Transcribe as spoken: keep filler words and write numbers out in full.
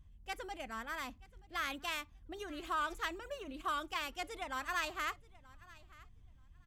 แกจะมาเดือดร้อนอะไรหลานแกมันอยู่ในท้องฉันมันไม่อยู่ในท้องแกแกจะเดือดร้อนอะไรคะ